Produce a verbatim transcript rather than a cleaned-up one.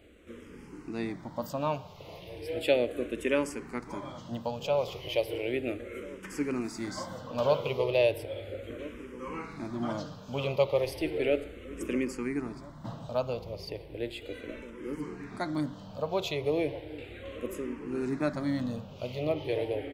Да и по пацанам. Сначала кто-то терялся, как-то не получалось, сейчас уже видно. Сыгранность есть. Народ прибавляется. Я думаю, будем только расти вперед, стремиться выигрывать. Радовать вас всех, болельщиков. Как бы рабочие голы. Ребята вывели один ноль первый гол.